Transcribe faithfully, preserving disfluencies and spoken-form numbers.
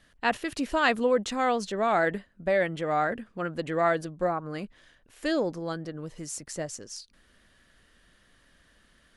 At fifty-five, Lord Charles Gerard, Baron Gerard, one of the Gerards of Bromley, filled London with his successes.